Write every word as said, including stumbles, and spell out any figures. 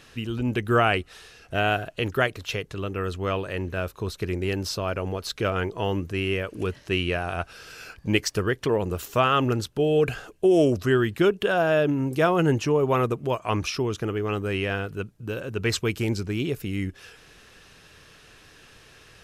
Be Linda Gray. Uh, and great to chat to Linda as well, and uh, of course getting the insight on what's going on there with the uh, next director on the Farmlands Board. All very good. Um, go and enjoy one of the what I'm sure is going to be one of the uh, the, the the best weekends of the year for you